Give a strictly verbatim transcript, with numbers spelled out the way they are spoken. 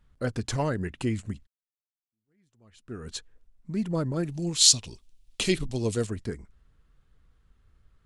At the time it gave me, raised my spirits, made my mind more subtle, capable of everything.